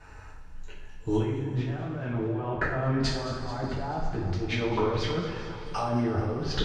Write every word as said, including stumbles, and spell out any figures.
Ladies and gentlemen, welcome to our podcast, The Digital Grocer. I'm your host,